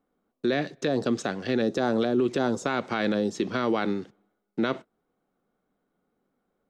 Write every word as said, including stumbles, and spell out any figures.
และแจ้งคำสั่งให้นายจ้างและลูกจ้างทราบภายในสิบห้าวันนับ